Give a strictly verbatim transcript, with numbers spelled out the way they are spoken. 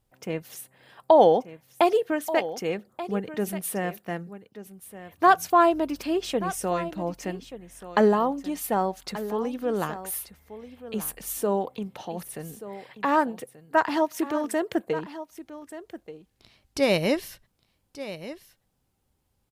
or any perspective when it doesn't serve them. That's why meditation is so important. Allowing yourself to fully relax is so important, and that helps you build empathy. Dave, Dave.